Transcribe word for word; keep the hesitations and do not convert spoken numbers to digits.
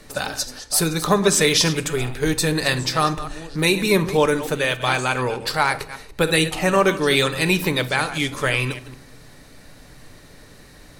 that. So the conversation between Putin and Trump may be important for their bilateral track, but they cannot agree on anything about Ukraine